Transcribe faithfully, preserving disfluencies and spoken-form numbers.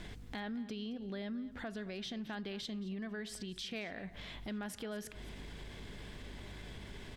M D Limb Preservation Foundation University Chair in Musculoskeletal